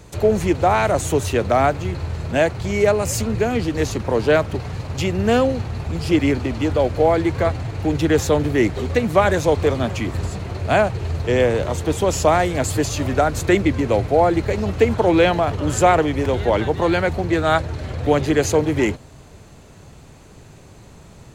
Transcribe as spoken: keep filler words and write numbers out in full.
convidar a sociedade, né, que ela se engane nesse projeto de não ingerir bebida alcoólica com direção de veículo. Tem várias alternativas, né? É, as pessoas saem, as festividades têm bebida alcoólica e não tem problema usar a bebida alcoólica. O problema é combinar com a direção de veículo.